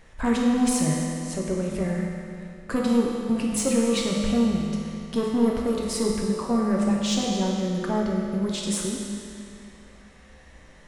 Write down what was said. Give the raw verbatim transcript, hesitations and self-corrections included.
"Pardon me, sir," said the wayfarer. "Could you, in consideration of payment, give me a plate of soup in the corner of that shed yonder in the garden in which to sleep?"